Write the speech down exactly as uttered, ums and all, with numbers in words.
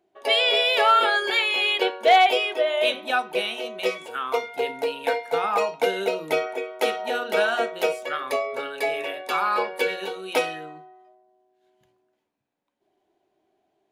Be your lady, baby. If your game is on, give me a call, boo. If your love is strong, gonna give it all to you.